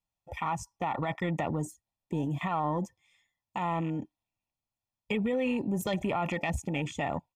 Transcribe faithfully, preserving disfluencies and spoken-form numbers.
past that record that was being held. Um, it really was like the Audric Estime show.